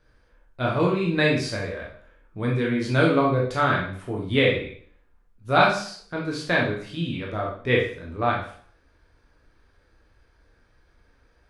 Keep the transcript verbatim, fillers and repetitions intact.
a holy naysayer, when there is no longer time for yea. Thus understandeth he about death and life.